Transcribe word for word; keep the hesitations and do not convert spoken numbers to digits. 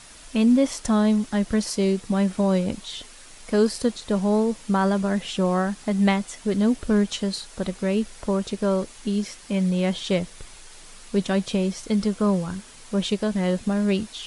In this time I pursued my voyage, coasted the whole Malabar shore, and met with no purchase but a great Portugal East India ship, which I chased into Goa, where she got out of my reach.